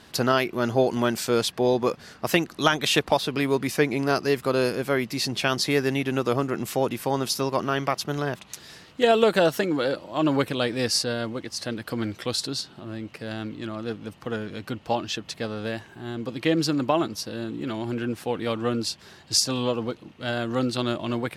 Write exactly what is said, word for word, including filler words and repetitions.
tonight when Horton went first ball, but I think Lancashire possibly will be thinking that they've got a, a very decent chance here. They need another one hundred forty-four and they've still got nine batsmen left. Yeah, look, I think on a wicket like this, uh, wickets tend to come in clusters. I think um, you know they've, they've put a, a good partnership together there. Um, but the game's in the balance. Uh, you know, one hundred forty odd runs is still a lot of uh, runs on a on a wicket.